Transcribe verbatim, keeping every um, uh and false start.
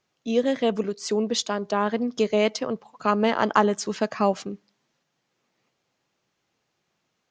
Ihre Revolution bestand darin, Geräte und Programme an alle zu verkaufen.